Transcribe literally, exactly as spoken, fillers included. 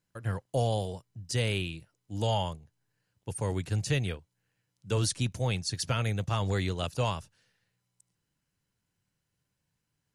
partner all day long before we continue. Those key points, expounding upon where you left off.